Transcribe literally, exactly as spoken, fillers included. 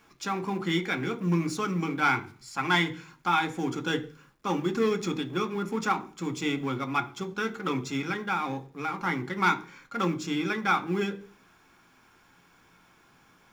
Trong không khí cả nước mừng xuân mừng Đảng, sáng nay tại Phủ Chủ tịch, Tổng Bí thư Chủ tịch nước Nguyễn Phú Trọng chủ trì buổi gặp mặt chúc Tết các đồng chí lãnh đạo lão thành cách mạng, các đồng chí lãnh đạo nguyên